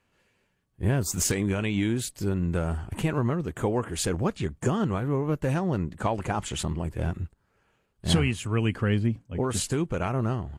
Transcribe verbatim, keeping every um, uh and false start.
Yeah, it's the same gun he used, and uh, I can't remember. The coworker said, "What, your gun? What the hell?" and called the cops or something like that. And, yeah. So he's really crazy, like or just... stupid. I don't know.